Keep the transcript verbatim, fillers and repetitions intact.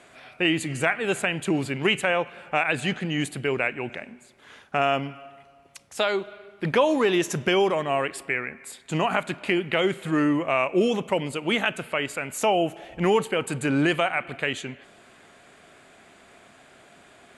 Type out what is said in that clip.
They use exactly the same tools in retail uh, as you can use to build out your games. Um, so the goal really is to build on our experience, to not have to go through uh, all the problems that we had to face and solve in order to be able to deliver application